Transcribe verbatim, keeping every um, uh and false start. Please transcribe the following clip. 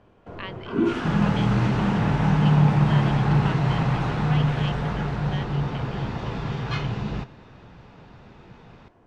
and if you come in learning in the practice, it's a great place to learn new techniques and new things.